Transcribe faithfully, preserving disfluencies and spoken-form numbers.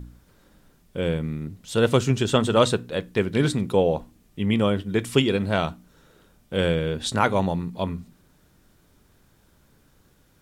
Øhm, så derfor synes jeg sådan set også, at, at David Nielsen går i mine øjne lidt fri af den her øh, snak om, om, om